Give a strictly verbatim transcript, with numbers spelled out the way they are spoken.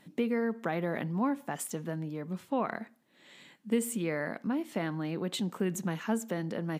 bigger, brighter, and more festive than the year before. This year, my family, which includes my husband and my